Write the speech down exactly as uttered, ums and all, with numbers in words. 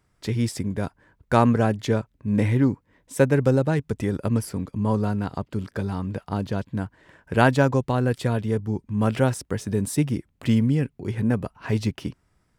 ꯆꯍꯤꯁꯤꯡꯗ ꯀꯥꯝꯔꯥꯖ ꯅꯦꯍꯔꯨ, ꯁꯔꯗꯥꯔ ꯚꯜꯂꯚꯚꯥꯏ ꯄꯇꯦꯜ ꯑꯃꯁꯨꯡ ꯃꯧꯂꯥꯅꯥ ꯑꯕꯨꯜ ꯀꯂꯥꯝ ꯑꯖꯥꯗꯅ ꯔꯥꯖꯥꯒꯣꯄꯥꯂꯥꯆꯥꯔꯤꯕꯨ ꯃꯗ꯭ꯔꯥꯁ ꯄ꯭ꯔꯁꯤꯗꯦꯟꯁꯤꯒꯤ ꯄ꯭ꯔꯤꯃꯤꯌꯔ ꯑꯣꯏꯍꯟꯅꯕ ꯍꯥꯏꯖꯈꯤ꯫